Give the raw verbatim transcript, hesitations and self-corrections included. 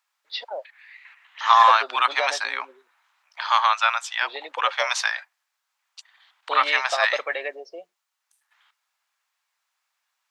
अच्छा हाँ तो पूरा फेमस है यो। हाँ हाँ जाना चाहिए, पूरा फेमस है। तो ये कहाँ पर पड़ेगा जैसे?